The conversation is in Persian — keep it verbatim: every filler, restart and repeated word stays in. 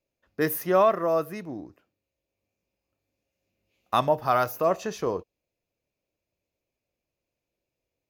بسیار راضی بود. اما پرستار چه شد؟